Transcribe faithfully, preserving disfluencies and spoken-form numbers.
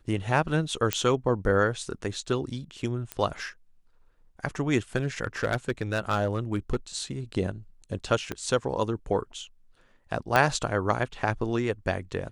The inhabitants are so barbarous that they still eat human flesh. After we had finished our traffic in that island, we put to sea again, and touched at several other ports. At last I arrived happily at Baghdad.